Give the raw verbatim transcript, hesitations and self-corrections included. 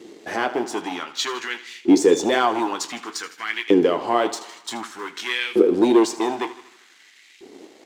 happened to the young children. He says now he wants people to find it in their hearts to forgive leaders in the